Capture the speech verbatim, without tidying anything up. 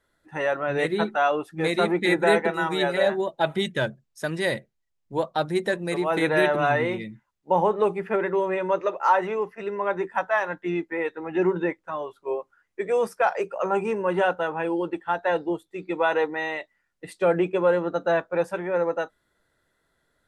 था यार, मैं मेरी देखा था उसके मेरी सभी किरदार फेवरेट का नाम मूवी याद है है। वो अभी तक, समझे? वो अभी तक मेरी समझ रहा है फेवरेट मूवी भाई। है। बहुत लोग की फेवरेट मूवी है, मतलब आज भी वो फिल्म अगर दिखाता है ना टीवी पे तो मैं जरूर देखता हूँ उसको, क्योंकि उसका एक अलग ही मजा आता है भाई। वो दिखाता है दोस्ती के बारे में, स्टडी के बारे में बताता है, प्रेशर के बारे में बताता